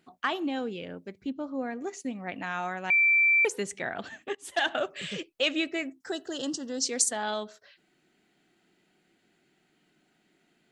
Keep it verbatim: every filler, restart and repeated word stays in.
I know you, but people who are listening right now are like, who's this girl? So if you could quickly introduce yourself.